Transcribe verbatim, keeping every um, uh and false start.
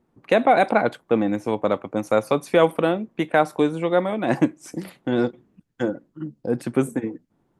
Porque é, pra- é prático também, né? Se eu vou parar pra pensar, é só desfiar o frango, picar as coisas e jogar maionese. É tipo assim.